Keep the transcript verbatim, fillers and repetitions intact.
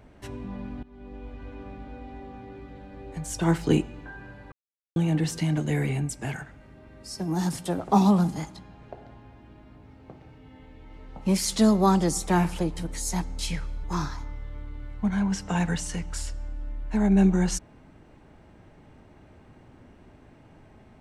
And Starfleet only understand Illyrians better. So after all of it, you still wanted Starfleet to accept you. Why? When I was five or six, I remember a